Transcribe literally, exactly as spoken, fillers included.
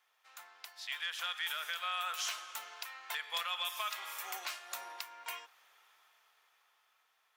Se deixar virar relaxo, temporal apaga o fogo.